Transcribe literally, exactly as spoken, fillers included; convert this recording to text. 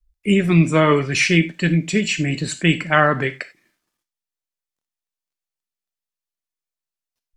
even though the sheep didn't teach me to speak Arabic.